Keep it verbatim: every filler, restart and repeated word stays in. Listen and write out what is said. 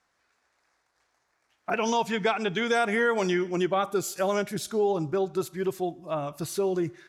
I don't know if you've gotten to do that here when you when you bought this elementary school and built this beautiful uh, facility,